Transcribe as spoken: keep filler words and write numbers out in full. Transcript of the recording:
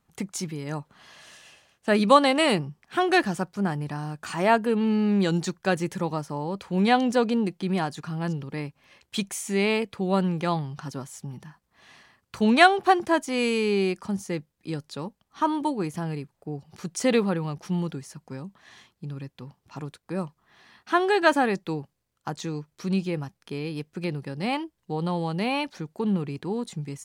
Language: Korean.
특집이에요. 자, 이번에는 한글 가사뿐 아니라 가야금 연주까지 들어가서 동양적인 느낌이 아주 강한 노래 빅스의 도원경 가져왔습니다. 동양 판타지 컨셉이었죠. 한복 의상을 입고 부채를 활용한 군무도 있었고요. 이 노래 또 바로 듣고요. 한글 가사를 또 아주 분위기에 맞게 예쁘게 녹여낸 워너원의 불꽃놀이도 준비했습니다.